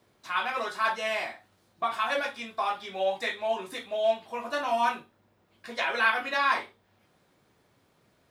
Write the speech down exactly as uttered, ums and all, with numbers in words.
ชาแม่งก็รสชาติแย่บังคับให้มากินตอนกี่โมงเจ็ดโมงถึงสิบโมงคนเขาจะนอนขยายเวลากันไม่ได้